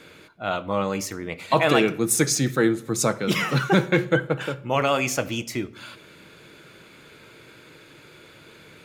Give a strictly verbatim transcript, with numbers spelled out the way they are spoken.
uh, Mona Lisa remake. Updated and like, with sixty frames per second. Mona Lisa V two.